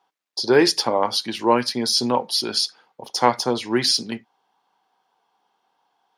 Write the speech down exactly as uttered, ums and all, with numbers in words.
Today's task is writing a synopsis of Tata's recently